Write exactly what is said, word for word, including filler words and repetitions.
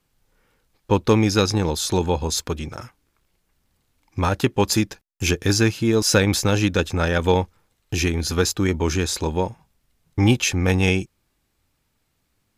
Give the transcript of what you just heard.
Potom mi zaznelo slovo Hospodina. Máte pocit, že Ezechiel sa im snaží dať najavo, že im zvestuje Božie slovo? Nič menej.